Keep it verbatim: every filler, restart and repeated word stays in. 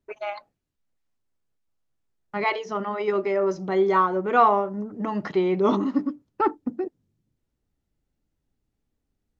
Magari sono io che ho sbagliato, però n- non credo.